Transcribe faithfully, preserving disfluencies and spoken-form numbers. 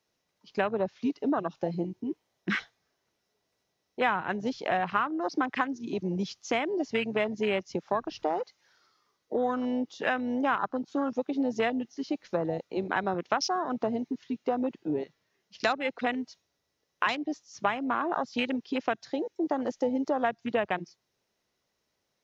Ich glaube, der flieht immer noch da hinten. Ja, an sich äh, harmlos. Man kann sie eben nicht zähmen, deswegen werden sie jetzt hier vorgestellt. Und ähm, ja, ab und zu wirklich eine sehr nützliche Quelle. Eben einmal mit Wasser und da hinten fliegt der mit Öl. Ich glaube, ihr könnt ein bis zweimal aus jedem Käfer trinken, dann ist der Hinterleib wieder ganz